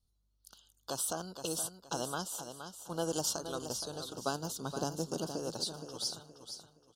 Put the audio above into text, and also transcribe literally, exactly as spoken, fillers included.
Kazán es, además, una de las aglomeraciones urbanas más grandes de la Federación Rusa.